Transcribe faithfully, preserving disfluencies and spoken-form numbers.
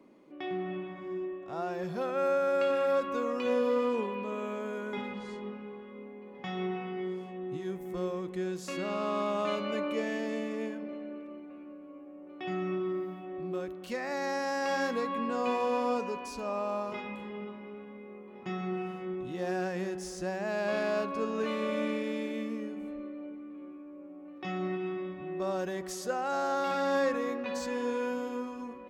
I heard the rumors. You focus on the game, but can't ignore the talk. Yeah, it's sad to leave, but exciting too.